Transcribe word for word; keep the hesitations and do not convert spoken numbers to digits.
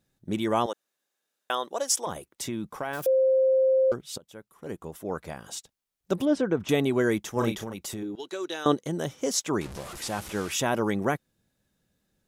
Meteorologists found what it's like to craft such a critical forecast. The blizzard of January twenty twenty-two will go down in the history books after shattering records